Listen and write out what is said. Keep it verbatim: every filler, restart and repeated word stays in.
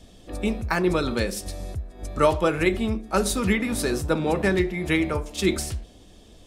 In animal waste, proper raking also reduces the mortality rate of chicks.